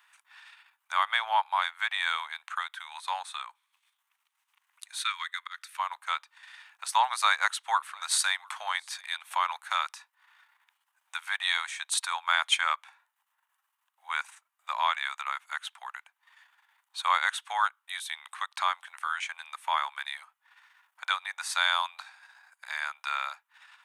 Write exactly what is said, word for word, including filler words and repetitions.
Now I may want my video in Pro Tools also. So I go back to Final Cut. As long as I export from the same point in Final Cut, the video should still match up with the audio that I've exported. So I export using QuickTime Conversion in the File menu. I don't need the sound, and uh,